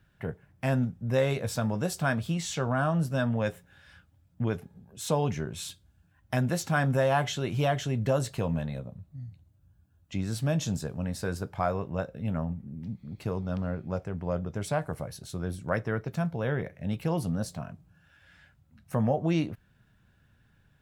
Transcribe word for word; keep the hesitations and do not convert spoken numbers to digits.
And they assemble. This time he surrounds them with, with soldiers. And this time they actually, he actually does kill many of them. Mm. Jesus mentions it when he says that Pilate let, you know, killed them or let their blood with their sacrifices. So there's right there at the temple area, and he kills them this time. From what we